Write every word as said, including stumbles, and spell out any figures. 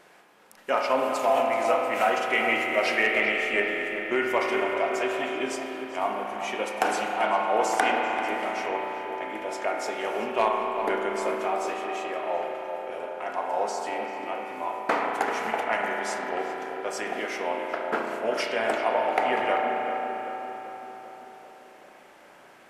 Ja, schauen wir uns mal an, wie gesagt, wie leichtgängig oder schwergängig hier die Bildverstellung tatsächlich ist. Wir haben natürlich hier das Prinzip einmal rausziehen, ihr seht dann schon, dann geht das Ganze hier runter und wir können es dann tatsächlich hier auch äh, einmal rausziehen und dann immer natürlich mit einem gewissen Druck, das seht ihr schon, hochstellen, aber auch hier wieder